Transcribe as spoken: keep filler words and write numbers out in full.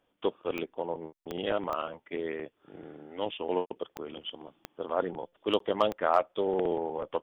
per l'economia, ma anche mh, non solo per quello, insomma, per vari modi. Quello che è mancato è proprio